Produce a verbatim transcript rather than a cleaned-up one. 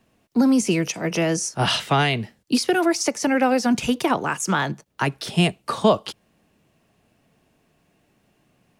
Let me see your charges. Ugh, fine. You spent over six hundred dollars on takeout last month. I can't cook.